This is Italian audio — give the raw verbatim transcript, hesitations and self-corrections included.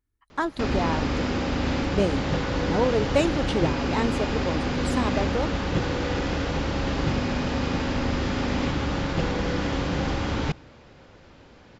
Altro che arte. Bene, ma ora il tempo ce l'hai, anzi a proposito, sabato?